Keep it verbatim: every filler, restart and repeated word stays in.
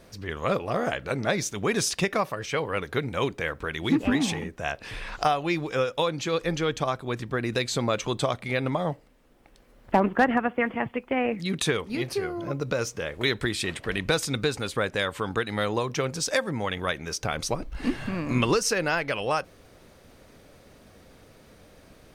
It's beautiful. Well, all right. Nice. The way to kick off our show. We're on a good note there, Brittany. We appreciate yeah. that. Uh, we uh, enjoy, enjoy talking with you, Brittany. Thanks so much. We'll talk again tomorrow. Sounds good. Have a fantastic day. You too. You, you too. too. And the best day. We appreciate you, Brittany. Best in the business right there from Brittany Merlot. Joins us every morning right in this time slot. Mm-hmm. Melissa and I got a lot